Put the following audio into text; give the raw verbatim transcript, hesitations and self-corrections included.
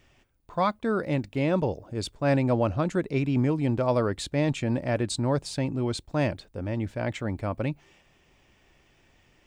Procter and Gamble is planning a one hundred eighty million dollars expansion at its North Saint Louis plant, the manufacturing company